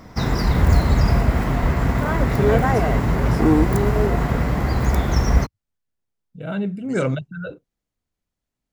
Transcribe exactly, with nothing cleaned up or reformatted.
Yani bilmiyorum. Mesela